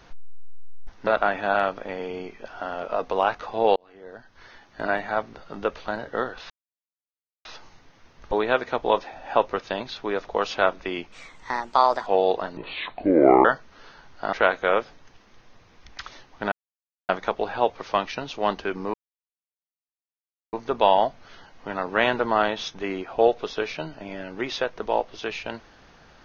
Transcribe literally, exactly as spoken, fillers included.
that I have a, uh, a black hole here, and I have the planet Earth. Well, we have a couple of helper things. We, of course, have the uh, bald hole and score uh, track of. We're going to have a couple of helper functions. One to move, move the ball. We're going to randomize the hole position and reset the ball position.